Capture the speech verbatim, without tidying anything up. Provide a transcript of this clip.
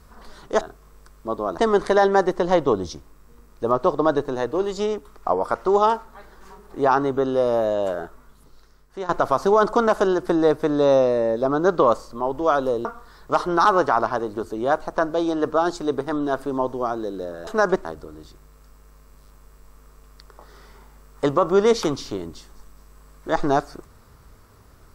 موضوع يتم من خلال مادة الهيدرولوجي. لما تاخذوا مادة الهيدرولوجي أو أخذتوها يعني بال فيها تفاصيل، وأن كنا في ال في ال في ال لما ندرس موضوع ال راح نعرج على هذه الجزئيات حتى نبين البرانش اللي بهمنا في موضوع ال احنا بالهيدرولوجي. البوبوليشن تشينج احنا في